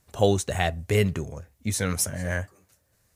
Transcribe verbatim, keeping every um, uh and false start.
supposed to have been doing. You see what I'm saying?